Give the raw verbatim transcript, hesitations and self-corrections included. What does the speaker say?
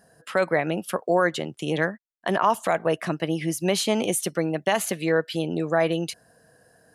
programming for Origin Theater, an off-Broadway company whose mission is to bring the best of European new writing to